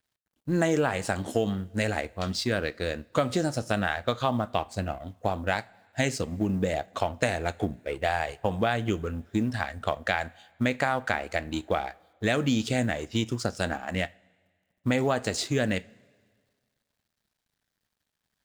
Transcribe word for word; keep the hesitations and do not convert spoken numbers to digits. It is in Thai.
ในหลายสังคมในหลายความเชื่อเหลือเกินความเชื่อทางศาสนาก็เข้ามาตอบสนองความรักให้สมบูรณ์แบบของแต่ละกลุ่มไปได้ผมว่าอยู่บนพื้นฐานของการไม่ก้าวไก่กันดีกว่าแล้วดีแค่ไหนที่ทุกศาสนาเนี่ยไม่ว่าจะเชื่อใน